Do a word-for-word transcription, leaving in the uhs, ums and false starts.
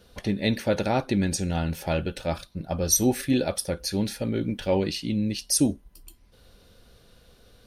den n-quadrat-dimensionalen Fall betrachten, aber so viel Abstraktionsvermögen traue ich ihnen nicht zu.